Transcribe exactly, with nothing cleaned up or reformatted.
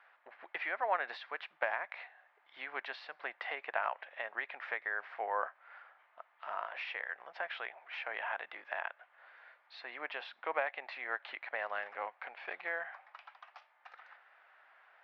If you ever wanted to switch back, you would just simply take it out and reconfigure for uh, shared. Let's actually show you how to do that. So you would just go back into your Qt command line and go configure,